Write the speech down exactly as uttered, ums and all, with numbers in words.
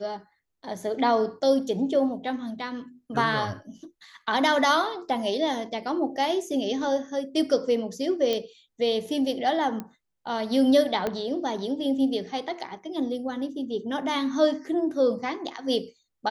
uh, sự đầu tư chỉnh chu một trăm phần trăm. Và ở đâu đó Trà nghĩ là Trà có một cái suy nghĩ hơi hơi tiêu cực về một xíu về về phim Việt, đó là uh, dường như đạo diễn và diễn viên phim Việt hay tất cả các ngành liên quan đến phim Việt nó đang hơi khinh thường khán giả Việt. Bởi